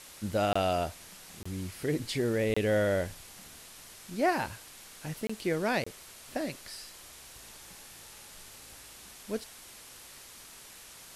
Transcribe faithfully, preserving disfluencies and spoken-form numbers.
the refrigerator. Yeah, I think you're right. Thanks. What's